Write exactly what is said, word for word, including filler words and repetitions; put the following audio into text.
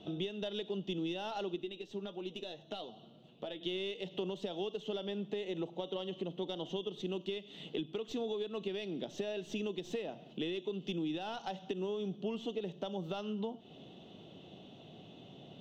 también darle continuidad a lo que tiene que ser una política de Estado, para que esto no se agote solamente en los cuatro años que nos toca a nosotros, sino que el próximo gobierno que venga, sea del signo que sea, le dé continuidad a este nuevo impulso que le estamos dando